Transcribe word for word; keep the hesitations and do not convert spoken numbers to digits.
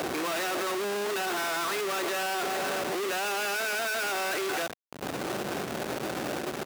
ويبغونها عوجا أولئك